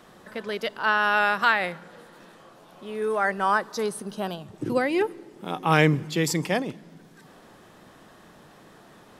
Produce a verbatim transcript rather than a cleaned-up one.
Uh, hi. You are not Jason Kenney. Who are you? Uh, I'm Jason Kenney.